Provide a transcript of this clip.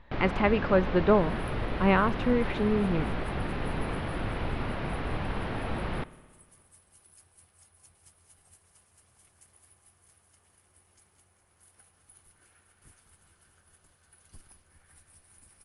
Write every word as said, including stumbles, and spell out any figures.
As Tabby closed the door, I asked her if she knew him.